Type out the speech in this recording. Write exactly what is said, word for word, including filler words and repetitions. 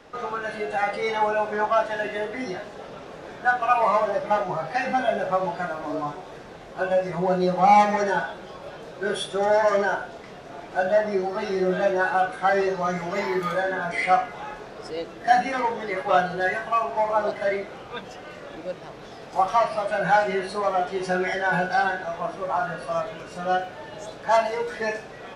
التي تأتينا ولو بلغات الأجنبية نقرأها ونفهمها، كيف لا نفهم كلام الله الذي هو نظامنا دستورنا الذي يبين لنا الخير ويبين لنا الشر. كثير من إخواننا يقرأ القرآن الكريم وخاصة هذه السورة التي سمعناها الآن. الرسول عليه الصلاة والسلام كان يكثر